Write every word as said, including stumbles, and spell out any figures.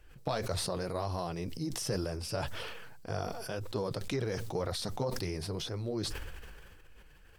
paikassa oli rahaa, niin itsellensä ää, tuota kirjekuoressa kotiin semmoisen muist